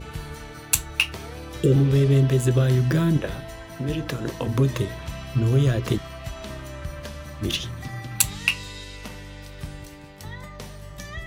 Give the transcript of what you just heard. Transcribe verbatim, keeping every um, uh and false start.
Omubebembezi ba Uganda Milton Obote niwe yategeka biri